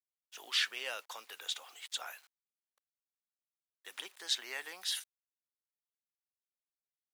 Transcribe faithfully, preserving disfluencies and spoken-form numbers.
So schwer konnte das doch nicht sein. Der Blick des Lehrlings